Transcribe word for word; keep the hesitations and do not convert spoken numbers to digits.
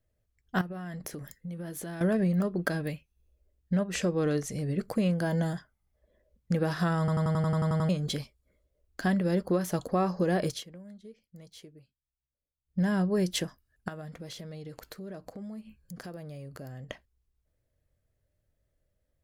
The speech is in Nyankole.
Abantu nibazaarwa baine obugabe n'obushoborozi ebirikwingana nibahangye kandi barikubaasa kwahura ekirungi n'ekibi nahabwekyo abantu bashemereire kutuura kumwe nk'abanya-Uganda.